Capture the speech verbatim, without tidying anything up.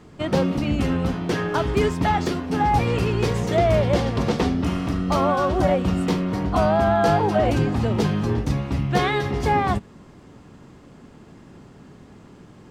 A few, a few special places. Always, always those